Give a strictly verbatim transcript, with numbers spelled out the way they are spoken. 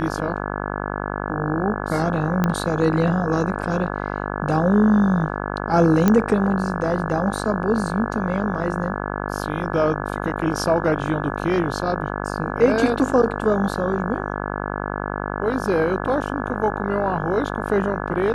Isso, ó. Oh, caramba, mussarelinha ralada, cara. Dá um... Além da cremosidade, dá um saborzinho também a mais, né? Sim, dá, fica aquele salgadinho do queijo, sabe? Sim. É... E o que, que tu falou que tu vai almoçar hoje mesmo? Pois é, eu tô achando que eu vou comer um arroz com feijão preto.